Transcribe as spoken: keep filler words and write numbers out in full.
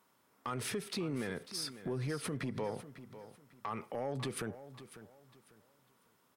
On fifteen minutes, we'll hear from people on all different